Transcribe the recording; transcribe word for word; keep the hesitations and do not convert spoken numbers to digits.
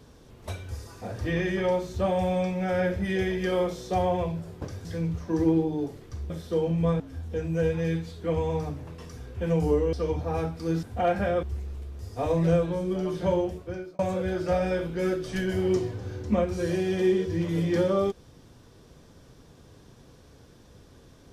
I hear your song, I hear your song, and cruel so much, and then it's gone. In a world so heartless, I have, I'll never lose hope as long as I've got you, my lady. Oh.